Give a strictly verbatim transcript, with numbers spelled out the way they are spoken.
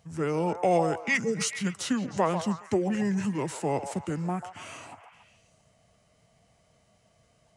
været, og E U's direktiv var altså dårlige nyheder for, for Danmark.